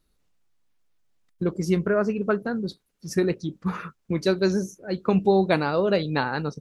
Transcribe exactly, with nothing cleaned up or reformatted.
Lo que siempre va a seguir faltando es, es el equipo. Muchas veces hay compo ganadora y nada, no se